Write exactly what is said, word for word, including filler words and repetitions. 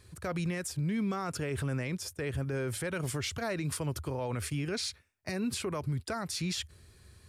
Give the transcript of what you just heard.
Het kabinet nu maatregelen neemt tegen de verdere verspreiding van het coronavirus en zodat mutaties